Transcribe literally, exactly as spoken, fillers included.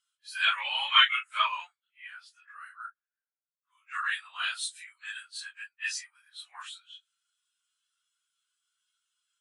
"Is that all, my good fellow?" he asked the driver, who during the last few minutes had been busy with his horses.